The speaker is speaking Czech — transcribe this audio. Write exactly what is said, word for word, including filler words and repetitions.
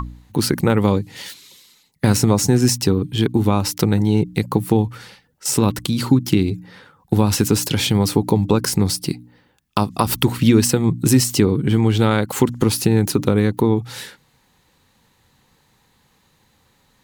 kusek narvali. A já jsem vlastně zjistil, že u vás to není jako o sladký chuti, u vás je to strašně moc o komplexnosti. A, a v tu chvíli jsem zjistil, že možná jak furt prostě něco tady jako